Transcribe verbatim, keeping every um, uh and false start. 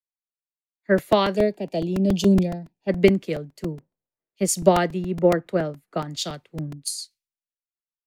Her father, Catalino Junior, had been killed too. His body bore twelve gunshot wounds.